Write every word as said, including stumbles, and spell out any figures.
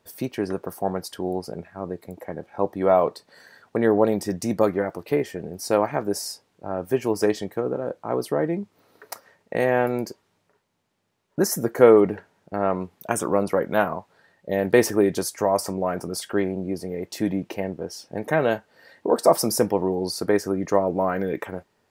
features of the performance tools and how they can kind of help you out when you're wanting to debug your application. And so I have this uh, visualization code that I, I was writing, and this is the code um, as it runs right now. And basically it just draws some lines on the screen using a two D canvas, and kind of it works off some simple rules. So basically you draw a line and it kind of